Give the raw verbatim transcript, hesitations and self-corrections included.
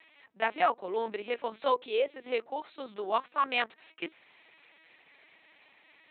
Davi Alcolumbre reforçou que esses recursos do orçamento que